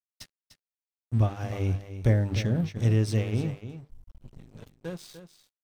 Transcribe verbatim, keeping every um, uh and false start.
by Behringer. It is a this